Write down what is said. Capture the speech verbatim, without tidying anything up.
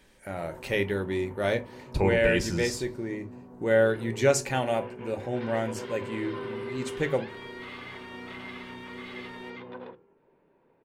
uh, K Derby, right? Total where bases. you basically where you just count up the home runs, like you, you each pick a